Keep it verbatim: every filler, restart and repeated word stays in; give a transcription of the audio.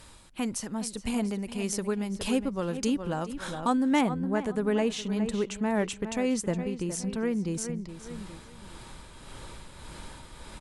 Hence, it must depend, in the case of women capable of deep love, on the men, whether the relation into which marriage betrays them be decent or indecent.